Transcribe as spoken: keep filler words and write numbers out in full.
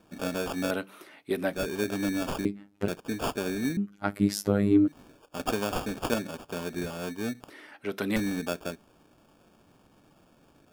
zámer, jednak vedeme si pred tým stojím, aký stojím, a čo vlastne chcem od toho dialógu, že to nie je iba tak